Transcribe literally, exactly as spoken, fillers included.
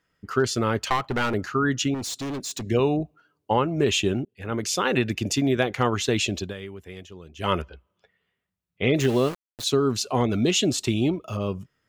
Chris and I talked about encouraging students to go on mission, and I'm excited to continue that conversation today with Angela and Jonathan. Angela serves on the missions team of